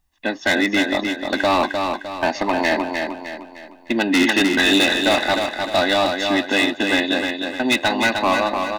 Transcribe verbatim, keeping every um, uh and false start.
การแสงที่ดีก่อนแล้วก็หาสมัครงานที่มันดีขึ้นไปเรื่อยๆแล้วครับต่อยอดชีวิตตัวเองขึ้นไปเรื่อยๆถ้ามีตังค์มากพอก็